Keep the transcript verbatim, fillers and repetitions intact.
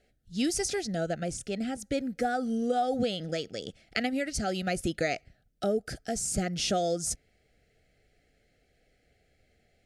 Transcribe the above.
You sisters know that my skin has been glowing lately, and I'm here to tell you my secret. Oak Essentials.